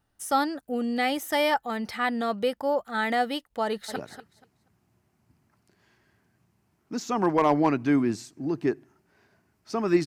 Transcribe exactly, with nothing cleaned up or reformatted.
सन् उन्नाइस सय अन्ठानब्बेको आणविक परीक्षण This summer what I want to do is look at some of these